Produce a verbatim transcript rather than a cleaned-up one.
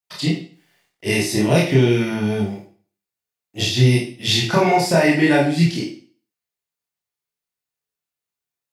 partie. Et c'est vrai que j'ai j'ai commencé à aimer la musique et